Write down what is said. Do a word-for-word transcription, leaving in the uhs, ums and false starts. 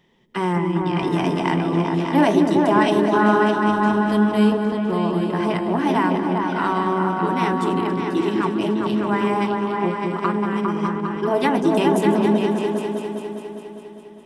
À, dạ, dạ, dạ, rồi. Nếu vậy thì chị cho em ờ, thông tin đi, rồi ờ, hay là ủa hay là ờ, bữa nào chị chị đi học em em qua một cuộc online thôi, chắc là chị cho em xin thông tin.